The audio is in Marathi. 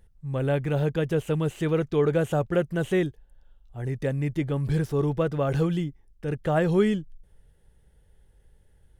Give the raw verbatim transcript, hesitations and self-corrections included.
मला ग्राहकाच्या समस्येवर तोडगा सापडत नसेल आणि त्यांनी ती गंभीर स्वरूपात वाढवली तर काय होईल?